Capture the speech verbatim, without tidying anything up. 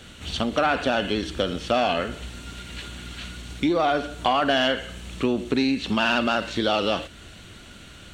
Shankaracharya is concerned, he was ordered to preach Mayavad philosophy.